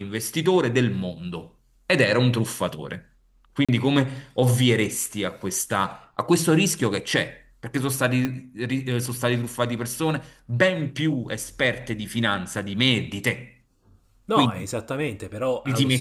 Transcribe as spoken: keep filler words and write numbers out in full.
investitore del mondo ed era un truffatore. Quindi come ovvieresti a questa, a questo rischio che c'è? Perché sono stati, ri- eh, sono stati truffati persone ben più esperte di finanza di me e di te. No, Quindi esattamente, però ti allo